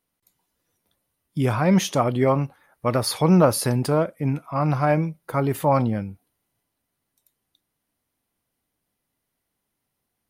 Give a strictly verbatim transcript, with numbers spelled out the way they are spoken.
Ihr Heimstadion war das Honda Center in Anaheim, Kalifornien.